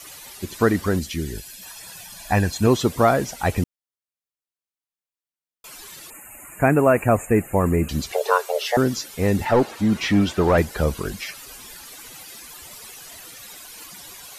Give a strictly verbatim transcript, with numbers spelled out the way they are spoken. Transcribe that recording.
It's Freddie Prinze Junior And it's no surprise, I can... Kind of like how State Farm agents filter insurance and help you choose the right coverage.